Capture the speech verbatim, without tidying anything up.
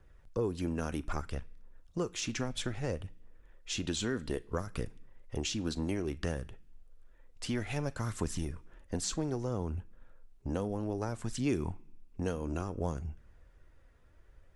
Oh, you naughty Pocket! Look, she drops her head. She deserved it, Rocket, and she was nearly dead. To your hammock off with you, and swing alone. No one will laugh with you, no, not one.